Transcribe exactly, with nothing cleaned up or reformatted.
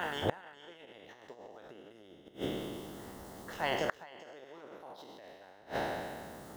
นี้อย่างตัวปกติใครจะใครจะไปรู้หรือเปล่าคิดแบบนั้น